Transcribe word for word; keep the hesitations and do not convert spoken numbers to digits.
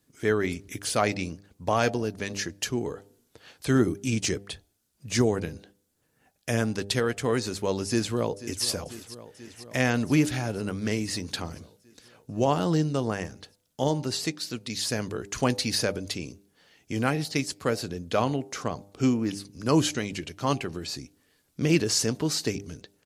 very exciting Bible adventure tour through Egypt, Jordan, and the territories as well as Israel itself. And we've had an amazing time. While in the land, on the sixth of December, twenty seventeen, United States President Donald Trump, who is no stranger to controversy, made a simple statement